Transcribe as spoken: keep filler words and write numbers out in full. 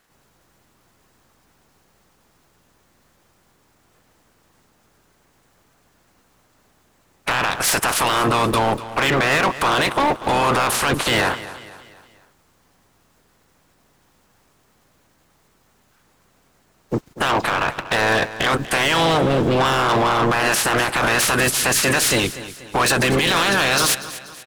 Cara, você tá falando do primeiro Pânico ou da franquia? Não, cara, é, eu tenho uma, uma média assim na minha cabeça de ter sido assim, coisa de milhões mesmo.